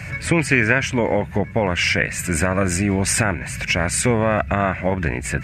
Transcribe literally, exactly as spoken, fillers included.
Sunce je izašlo oko pola šest, zalazi u osamnaest časova, a obdanica